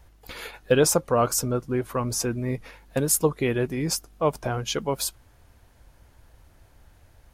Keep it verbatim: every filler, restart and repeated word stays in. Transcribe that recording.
It is approximately from Sydney and is located east of the township of Spring.